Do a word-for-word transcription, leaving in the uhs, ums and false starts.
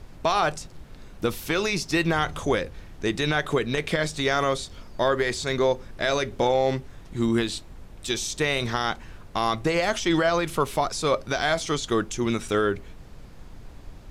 But the Phillies did not quit. They did not quit. Nick Castellanos, R B I single. Alec Boehm, who is just staying hot. Um, they actually rallied for five. So the Astros scored two in the third.